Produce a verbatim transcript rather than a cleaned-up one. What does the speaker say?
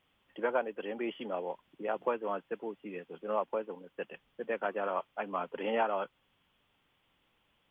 ဒီဘက်ကနေသတင်းပေးရှိမှာပေါ့ဒီအဖွဲဆောင်စစ်ဖို့ရှိတယ်ဆိုကျွန်တော်အဖွဲဆောင်နဲ့စစ်တယ်စစ်တဲ့ခါကျတော့အဲ့မှာသတင်းရတော့